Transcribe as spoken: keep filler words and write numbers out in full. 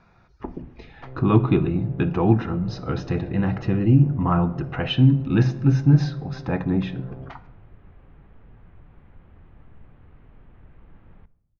Colloquially, the doldrums are a state of inactivity, mild depression, listlessness, or stagnation.